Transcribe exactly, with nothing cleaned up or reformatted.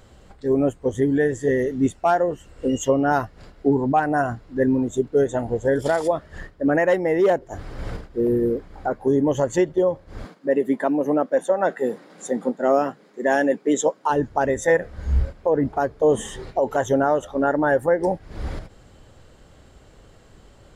de unos posibles eh, disparos en zona urbana del municipio de San José del Fragua. De manera inmediata eh, acudimos al sitio, verificamos una persona que se encontraba tirada en el piso, al parecer por impactos ocasionados con arma de fuego.